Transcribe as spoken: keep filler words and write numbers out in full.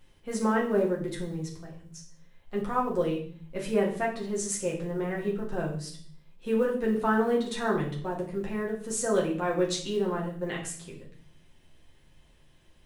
His mind wavered between these plans, and probably, if he had effected his escape in the manner he proposed, he would have been finally determined by the comparative facility by which either might have been executed.